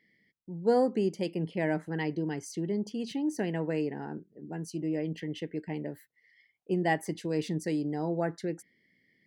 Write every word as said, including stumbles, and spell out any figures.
will be taken care of when I do my student teaching. So in a way, you know, once you do your internship, you kind of in that situation, so you know what to expect.